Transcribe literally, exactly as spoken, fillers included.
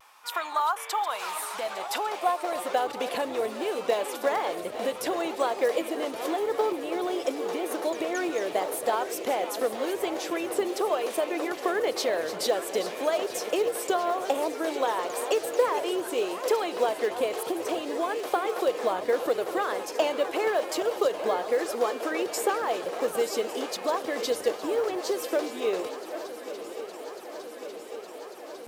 For lost toys. Then the Toy Blocker is about to become your new best friend. The Toy Blocker is an inflatable, nearly invisible barrier that stops pets from losing treats and toys under your furniture. Just inflate, install, and relax. It's that easy. Toy Blocker kits contain one five-foot blocker for the front and a pair of two-foot blockers, one for each side. Position each blocker just a few inches from view.